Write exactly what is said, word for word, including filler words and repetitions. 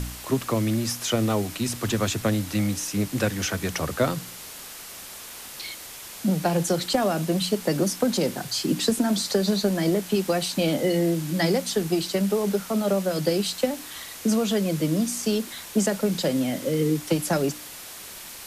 Krótko o ministrze nauki. Spodziewa się pani dymisji Dariusza Wieczorka? Bardzo chciałabym się tego spodziewać i przyznam szczerze, że najlepiej właśnie, yy, najlepszym wyjściem byłoby honorowe odejście, złożenie dymisji i zakończenie yy, tej całej